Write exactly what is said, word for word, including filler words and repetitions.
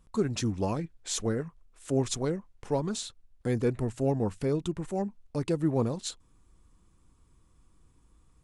Couldn't you lie, swear, forswear, promise, and then perform or fail to perform like everyone else?